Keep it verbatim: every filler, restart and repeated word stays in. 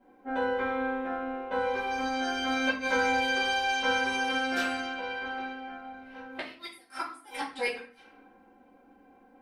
across the country.